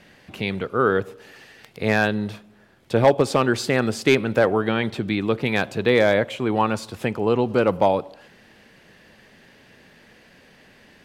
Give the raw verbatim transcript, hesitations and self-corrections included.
came to earth. And to help us understand the statement that we're going to be looking at today, I actually want us to think a little bit about